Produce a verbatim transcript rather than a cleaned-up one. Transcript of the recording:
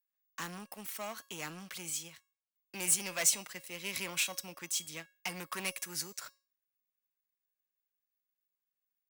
à mon confort et à mon plaisir. Mes innovations préférées réenchantent mon quotidien. Elles me connectent aux autres.